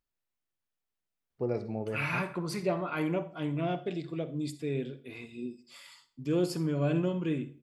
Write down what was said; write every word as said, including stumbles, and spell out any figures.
puedas moverte. Ah, ¿cómo se llama? Hay una, hay una película, mister eh, Dios, se me va el nombre.